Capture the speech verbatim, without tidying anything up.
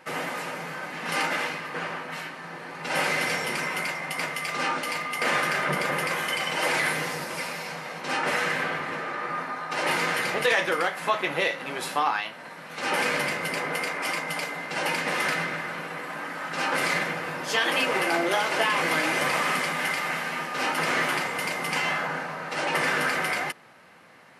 I think I direct fucking hit and he was fine. Johnny would have loved that one.